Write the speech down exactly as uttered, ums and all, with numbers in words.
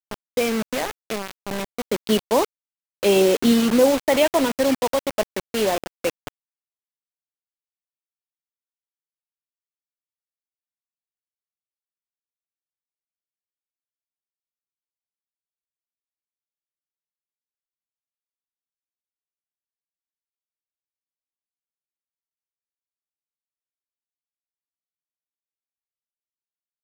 en, en estos equipos eh, y me gustaría conocer un poco tu perspectiva al respecto.